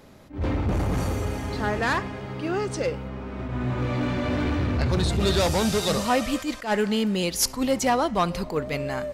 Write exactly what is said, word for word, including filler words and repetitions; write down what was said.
শায়লা কি হয়েছে? এখন স্কুলে যাওয়া বন্ধ করো। ভয় ভীতির কারণে মেয়ের স্কুলে যাওয়া বন্ধ করবেন না।